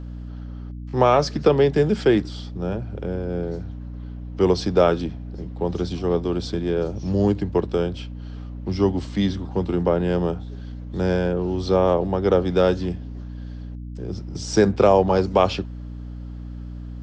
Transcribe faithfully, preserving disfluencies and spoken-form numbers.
mas que também tem defeitos, né? É, velocidade contra esses jogadores seria muito importante. Um jogo físico contra o Ibanema, né? Usar uma gravidade central mais baixa